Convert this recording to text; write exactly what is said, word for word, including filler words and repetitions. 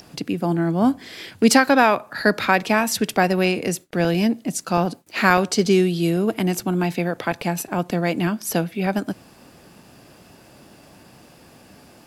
to be vulnerable. We talk about her podcast, which by the way is brilliant. It's called How to Do You, and it's one of my favorite podcasts out there right now. So if you haven't listened,